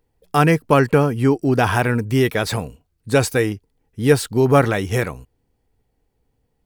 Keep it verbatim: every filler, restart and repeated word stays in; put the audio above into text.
अनेकपल्ट यो उदाहरण दिएका छौँ, जस्तै, यस गोबरलाई हेरौँ।